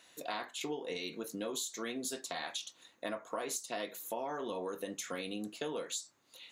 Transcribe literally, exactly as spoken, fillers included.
actual aid with no strings attached and a price tag far lower than training killers.